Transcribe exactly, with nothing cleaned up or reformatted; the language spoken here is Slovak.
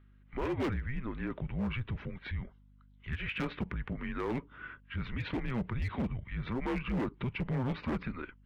Mávali víno nejakú dôležitú funkciu? Ježiš často pripomínal, že zmyslom jeho príchodu je zhromažďovať to, čo bolo roztratené.